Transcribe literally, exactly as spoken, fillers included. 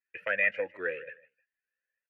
financial grid.